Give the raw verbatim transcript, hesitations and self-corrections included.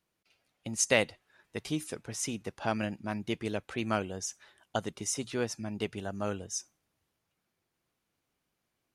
Instead, the teeth that precede the permanent mandibular premolars are the deciduous mandibular molars.